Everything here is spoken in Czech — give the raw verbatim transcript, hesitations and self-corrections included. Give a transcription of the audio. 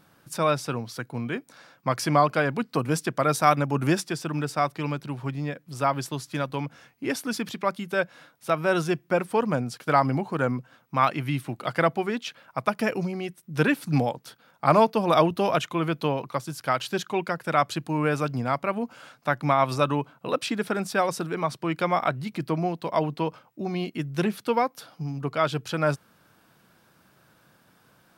celá sedm sekundy. Maximálka je buď to dvě stě padesát nebo dvě stě sedmdesát kilometrů v hodině v závislosti na tom, jestli si připlatíte za verzi Performance, která mimochodem má i výfuk Akrapovič a také umí mít drift mod. Ano, tohle auto, ačkoliv je to klasická čtyřkolka, která připojuje zadní nápravu, tak má vzadu lepší diferenciál se dvěma spojkama a díky tomu to auto umí i driftovat, dokáže přenést